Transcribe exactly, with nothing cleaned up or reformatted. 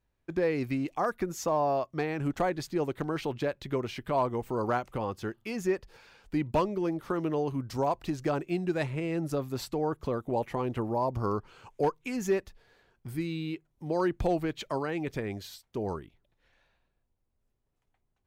Today, the Arkansas man who tried to steal the commercial jet to go to Chicago for a rap concert? Is it the bungling criminal who dropped his gun into the hands of the store clerk while trying to rob her? Or is it the Maury Povich orangutan story?